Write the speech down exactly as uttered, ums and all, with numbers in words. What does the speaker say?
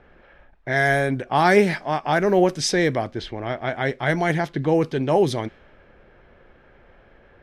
And I, I don't know what to say about this one. I, I, I might have to go with the nose on